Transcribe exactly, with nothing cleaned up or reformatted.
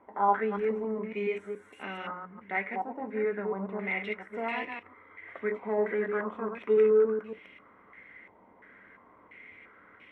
I'll be using this um, die cuts with a view, the Winter Magic set, which has a bunch of blue